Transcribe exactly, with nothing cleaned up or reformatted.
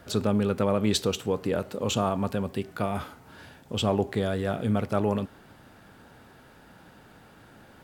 Katsotaan, millä tavalla viisitoistavuotiaat osaa matematiikkaa, osaa lukea ja ymmärtää luonnon.